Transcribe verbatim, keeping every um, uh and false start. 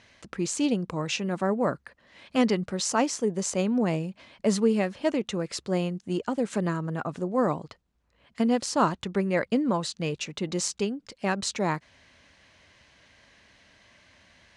the preceding portion of our work, and in precisely the same way as we have hitherto explained the other phenomena of the world, and have sought to bring their inmost nature to distinct, abstract